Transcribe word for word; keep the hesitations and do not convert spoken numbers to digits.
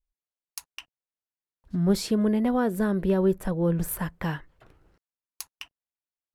Muciĩ munene wa Zambia wĩtagwo Lusaka.